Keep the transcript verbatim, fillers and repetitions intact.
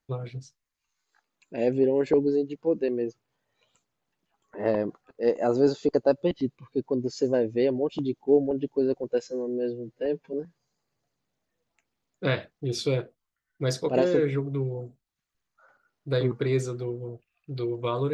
lojas. É, virou um jogozinho de poder mesmo. É, é, às vezes fica até perdido, porque quando você vai ver, é um monte de cor, um monte de coisa acontecendo ao mesmo tempo, né? É, isso é. Mas Parece qualquer jogo do, da um, empresa do, do Valorant